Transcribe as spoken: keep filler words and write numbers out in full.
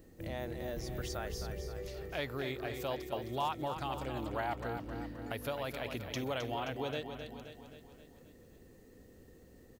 and as precise. I agree. I felt a lot more confident in the Raptor. I felt like I could do what I wanted with it.